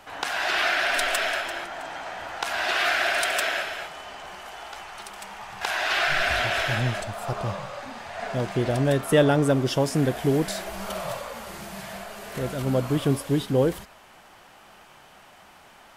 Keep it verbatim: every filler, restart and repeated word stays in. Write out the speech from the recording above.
Alter Vater. Ja, okay, da haben wir jetzt sehr langsam geschossen, der Claude. Der jetzt einfach mal durch uns durchläuft.